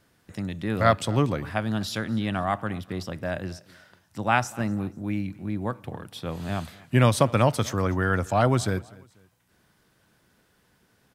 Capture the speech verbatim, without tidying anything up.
thing to do. Absolutely. Like, having uncertainty in our operating space like that is the last thing we, we, we work towards. So, yeah. You know, something else that's really weird, if I was at